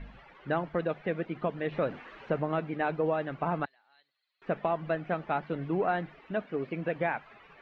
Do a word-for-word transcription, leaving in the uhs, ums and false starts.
ng Productivity Commission sa mga ginagawa ng pamahalaan sa pambansang kasunduan na Closing the Gap.